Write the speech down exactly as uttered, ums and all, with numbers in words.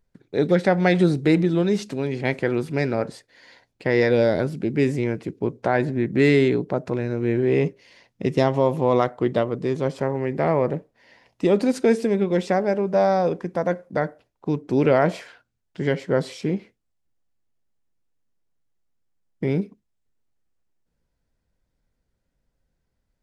Eu gostava mais dos Baby Looney Tunes, né? Que eram os menores. Que aí eram os bebezinhos, tipo o Tais bebê, o Patolino bebê. E tinha a vovó lá que cuidava deles, eu achava muito da hora. Tinha outras coisas também que eu gostava, era o da, o que tá da, da cultura, eu acho. Tu já chegou a assistir? Sim.